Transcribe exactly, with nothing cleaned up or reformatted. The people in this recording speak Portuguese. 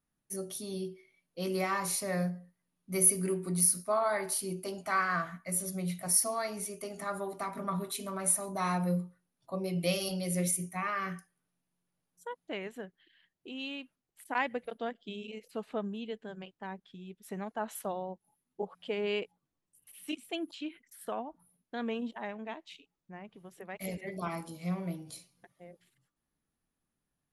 o que ele acha desse grupo de suporte, tentar essas medicações e tentar voltar para uma rotina mais saudável, comer bem, me exercitar. Certeza. E saiba que eu tô aqui, sua família também tá aqui, você não tá só, porque se sentir só também já é um gatilho, né? Que você vai É ter. verdade, realmente.